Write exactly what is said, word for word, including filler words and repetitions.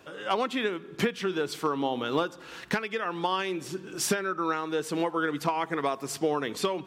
I want you to picture this for a moment. Let's kind of get our minds centered around this and what we're going to be talking about this morning. So